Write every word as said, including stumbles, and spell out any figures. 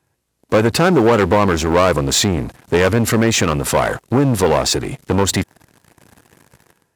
By the time the water bombers arrive on the scene, they have information on the fire, wind velocity, the most